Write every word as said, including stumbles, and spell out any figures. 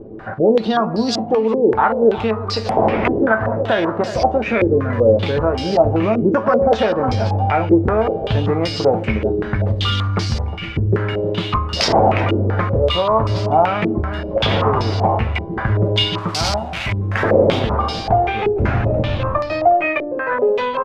몸이 그냥 무의식적으로 알아서 이렇게 한다 이렇게 써주셔야 되는 거예요. 그래서 이 연습은 무조건 하셔야 됩니다. 다른 곳은 밴딩일 수가 없습니다. 그래서 아, 아,